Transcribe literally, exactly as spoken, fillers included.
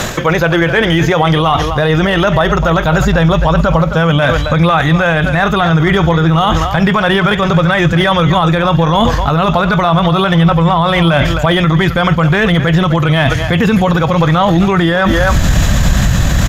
பண்ணி சர்டிபிகேட் நீங்க ஈஸியா வாங்கிடலாம். வேற எதுவுமே இல்ல, பயப்பட தேவையில்ல, கடைசி டைம்ல பதட்டப்பட தேவையில்லை. ஓகேங்களா? இந்த நேரத்துல நாங்க இந்த வீடியோ போடுறதுக்குன்னா கண்டிப்பா நிறைய பேருக்கு வந்து பாத்தீங்கன்னா இது தெரியாம இருக்கும், அதுக்காக தான் போடுறோம். அதனால பதட்டப்படாம முதல்ல நீங்க என்ன பண்ணலாம், ஆன்லைன்ல ஃபைவ் ஹண்ட்ரட் ருபீஸ் பேமெண்ட் பண்ணிட்டு நீங்க பெட்டிஷன் போட்டுருங்க. பெட்டிஷன் போட்டதுக்கு அப்புறம் பாத்தீங்கன்னா உங்களுடைய